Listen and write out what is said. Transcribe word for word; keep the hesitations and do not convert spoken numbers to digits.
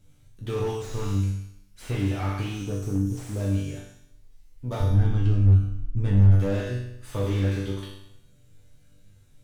دروس في العقيدة الإسلامية، برنامج من إعداد فضيلة الدكتور